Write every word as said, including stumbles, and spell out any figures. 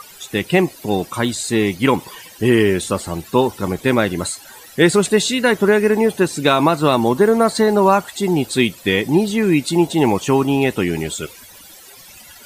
そして憲法改正議論、えー、須田さんと深めてまいります。えー、そしてしちじ台取り上げるニュースですが、まずはモデルナ製のワクチンについてにじゅういちにちにも承認へというニュース。